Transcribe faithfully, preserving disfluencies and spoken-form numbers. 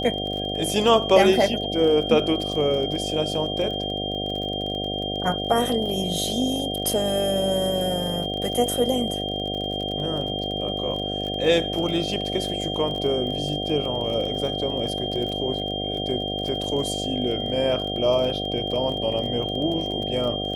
Et sinon, à part l'Égypte, euh, t'as d'autres euh, destinations en tête? À part l'Égypte, euh, peut-être l'Inde. L'Inde, d'accord. Et pour l'Égypte, qu'est-ce que tu comptes euh, visiter, genre, euh, exactement? Est-ce que t'es trop, t'es, t'es trop style mer, plage, détente dans la mer Rouge, ou bien